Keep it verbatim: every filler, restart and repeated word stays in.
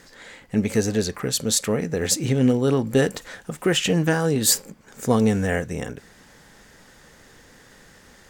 And because it is a Christmas story, there's even a little bit of Christian values flung in there at the end.